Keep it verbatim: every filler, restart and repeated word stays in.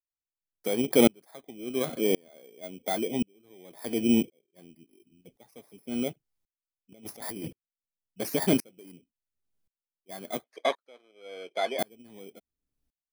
التانيين كانوا بيضحكوا بيقولوا يعني تعليقهم بيقولوا هو الحاجة دي يعني اللي بتحصل في الفيلم ده ده مستحيل، بس احنا مصدقينه. يعني أك- اكتر آه، تعليق عجبني هو